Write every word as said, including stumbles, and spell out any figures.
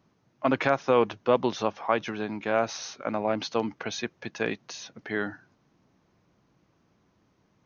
On the cathode, bubbles of hydrogen gas and a limestone precipitate appear.